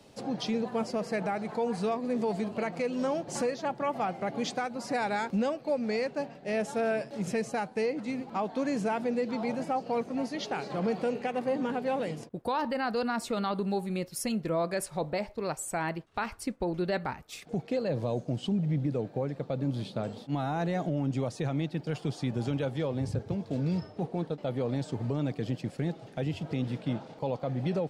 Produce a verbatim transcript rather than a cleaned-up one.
Discutindo com a sociedade e com os órgãos envolvidos para que ele não seja aprovado, para que o Estado do Ceará não cometa essa insensatez de autorizar a vender bebidas alcoólicas nos estados, aumentando cada vez mais a violência. O coordenador nacional do Movimento Sem Drogas, Roberto Lassari, participou do debate. Por que levar o consumo de bebida alcoólica para dentro dos estádios? Uma área onde o acirramento entre as torcidas, onde a violência é tão comum, por conta da violência urbana que a gente enfrenta, a gente entende que colocar bebida